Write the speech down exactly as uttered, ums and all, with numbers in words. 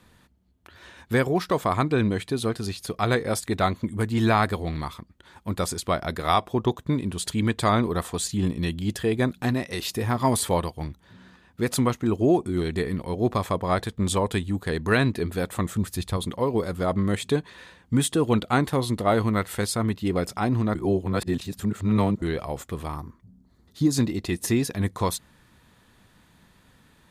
Wer Rohstoffe handeln möchte, sollte sich zuallererst Gedanken über die Lagerung machen. Und das ist bei Agrarprodukten, Industriemetallen oder fossilen Energieträgern eine echte Herausforderung. Wer zum Beispiel Rohöl der in Europa verbreiteten Sorte U K Brent im Wert von fünfzigtausend Euro erwerben möchte, müsste rund eintausenddreihundert Fässer mit jeweils hundert Euro Öl aufbewahren. Hier sind E T Cs eine Kosten.